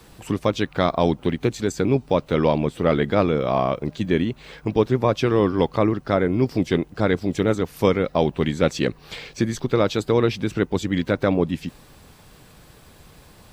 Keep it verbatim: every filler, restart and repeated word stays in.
face ca autoritățile să nu poată lua măsura legală a închiderii împotriva acelor localuri care, nu funcțion- care funcționează fără autorizație. Se discută la această oră și despre posibilitatea modificării